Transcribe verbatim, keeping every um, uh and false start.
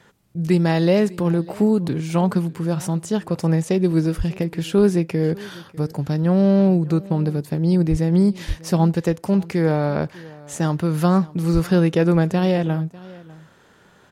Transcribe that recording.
des malaises, pour le coup, de gens que vous pouvez ressentir quand on essaye de vous offrir quelque chose et que votre compagnon ou d'autres membres de votre famille ou des amis se rendent peut-être compte que euh, c'est un peu vain de vous offrir des cadeaux matériels.